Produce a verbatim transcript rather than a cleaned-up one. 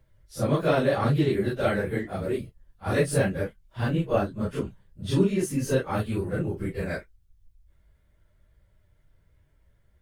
சமகால ஆங்கில எழுத்தாளர்கள் அவரை அலெக்சாண்டர், ஹன்னிபால் மற்றும் ஜூலியஸ் சீசர் ஆகியோருடன் ஒப்பிட்டனர்.